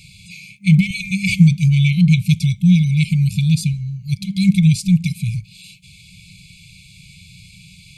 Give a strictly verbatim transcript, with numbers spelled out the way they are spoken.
بما ان احمد هو لعبها لفتره طويله ولكن ما خلصها اتوقع يمكن يستمتع فيها.